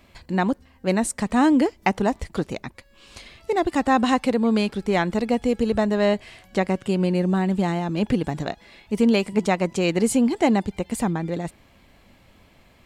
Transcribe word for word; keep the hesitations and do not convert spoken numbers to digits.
නමුත් වෙනස් කතාංග ඇතුළත් කෘතියක්. ඉතින් අපි කතා බහ කරමු මේ කෘතිය අන්තර්ගතය පිළිබඳව, ජගත්ගේ මේ නිර්මාණ ව්‍යායාමයේ පිළිබඳව. ඉතින් ලේඛක ජගත් ජයදිරිසිංහ දැන් අපිත් එක්ක සම්බන්ධ වෙලා